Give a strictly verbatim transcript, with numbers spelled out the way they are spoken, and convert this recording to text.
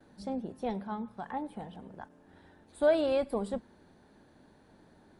身体健康和安全什么的，所以总是